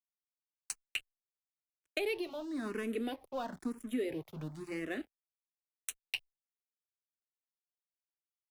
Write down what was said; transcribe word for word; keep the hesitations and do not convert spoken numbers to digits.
Ere gimomiyo rangi makwar thoth ji ohero tedo gi hera?